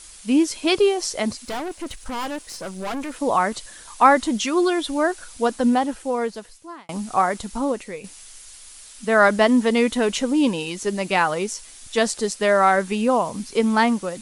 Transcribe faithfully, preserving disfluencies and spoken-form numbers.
These hideous and delicate products of wonderful art are to jewelers' work what the metaphors of slang are to poetry. There are Benvenuto Cellinis in the galleys, just as there are Villons in language.